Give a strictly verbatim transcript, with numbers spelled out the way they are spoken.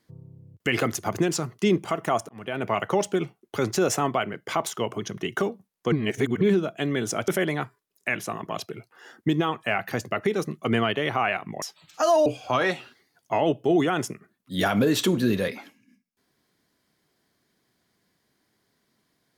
Velkommen til Papsnenser, din podcast om moderne bræt og kortspil, præsenteret af samarbejde med papscore punktum d k, hvor den fik ud nyheder, anmeldelser og anbefalinger, alt sammen om brætspil. Mit navn er Christian Bak Petersen, og med mig i dag har jeg Mort. Hallo, hej. Og Bo Jørgensen. Jeg er med i studiet i dag.